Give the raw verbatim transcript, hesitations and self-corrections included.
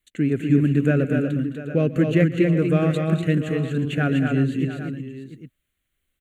History of human development, while projecting the vast potentials and challenges